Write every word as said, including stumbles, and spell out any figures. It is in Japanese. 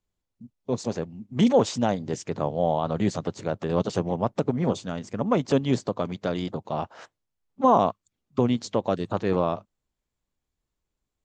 そうすみません。見もしないんですけども、あの、リュウさんと違って、私はもう全く見もしないんですけど、まあ一応ニュースとか見たりとか、まあ、土日とかで、例えば、